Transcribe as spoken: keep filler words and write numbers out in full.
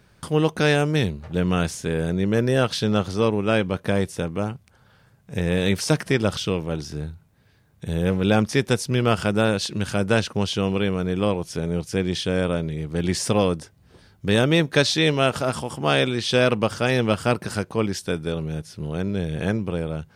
אנחנו לא קיימים למעשה. אני מניח שנחזור אולי בקיץ הבא. הפסקתי לחשוב על זה. להמציא את עצמי מחדש, מחדש, כמו שאומרים, אני לא רוצה, אני רוצה להישאר אני ולשרוד. בימים קשים, החוכמה היא להישאר בחיים, ואחר כך הכל יסתדר מעצמו, אין, אין ברירה.